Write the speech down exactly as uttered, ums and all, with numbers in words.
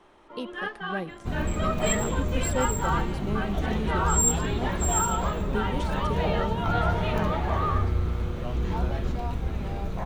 April, right. If I cannot be persuaded that I was married in front of the others of my class, they wished to take a vote on my